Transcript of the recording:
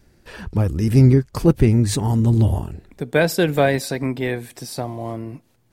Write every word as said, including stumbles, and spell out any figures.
by leaving your clippings on the lawn. The best advice I can give to someone